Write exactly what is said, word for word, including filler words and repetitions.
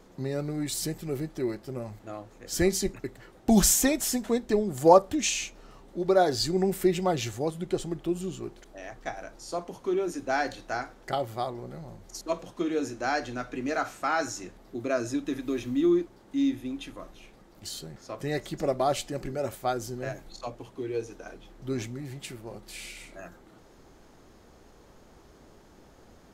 Menos cento e noventa e oito, não. Não. cento e cinquenta... Por cento e cinquenta e um votos, o Brasil não fez mais votos do que a soma de todos os outros. É, cara, só por curiosidade, tá? Cavalo, né, mano? Só por curiosidade, na primeira fase, o Brasil teve dois mil e vinte votos. Isso aí. Só tem aqui pra baixo, tem a primeira fase, né? É, só por curiosidade. dois mil e vinte votos. É.